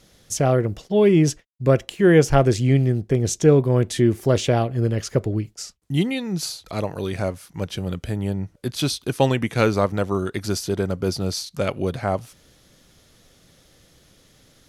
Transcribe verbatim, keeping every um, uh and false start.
salaried employees, but curious how this union thing is still going to flesh out in the next couple weeks. Unions, I don't really have much of an opinion. It's just, if only because I've never existed in a business that would have